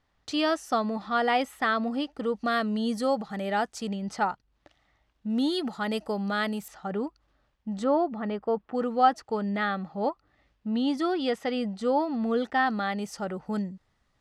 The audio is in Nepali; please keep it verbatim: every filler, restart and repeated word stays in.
राष्ट्रिय समूहलाई सामूहिक रूपमा मिजो भनेर चिनिन्छ, मी भनेको मानिसहरू, जो भनेको पूर्वजको नाम हो, मिजो यसरी जो मूलका मानिसहरू हुन्।